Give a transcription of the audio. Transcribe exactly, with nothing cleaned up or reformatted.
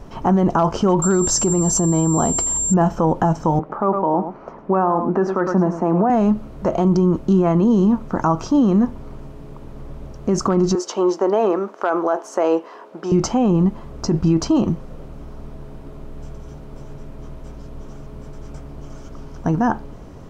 And then alkyl groups giving us a name like methyl, ethyl, propyl. Well, this works in the same way. The ending ene for alkene is going to just change the name from, let's say, butane to butene. Like that.